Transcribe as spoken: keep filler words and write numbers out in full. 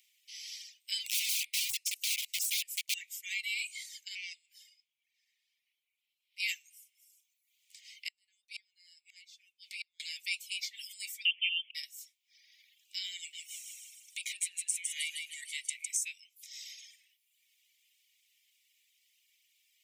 Um, set for Black Friday. Um, yeah. And then I'll be on a, my shop will be on a vacation only for the twentieth. Um, because this is my market day, so.